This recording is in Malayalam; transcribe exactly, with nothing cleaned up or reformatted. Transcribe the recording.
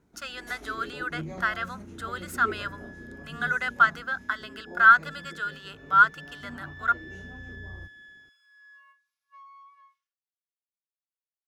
ചെയ്യുന്ന ജോലിയുടെ തരവും ജോലി സമയവും നിങ്ങളുടെ പതിവ് അല്ലെങ്കിൽ പ്രാഥമിക ജോലിയെ ബാധിക്കില്ലെന്ന് ഉറപ്പ്